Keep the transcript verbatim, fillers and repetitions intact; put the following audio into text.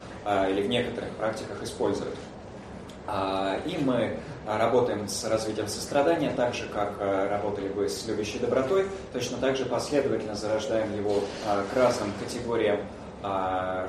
или в некоторых практиках используют. И мы работаем с развитием сострадания так же, как работали бы с любящей добротой, точно так же последовательно зарождаем его к разным категориям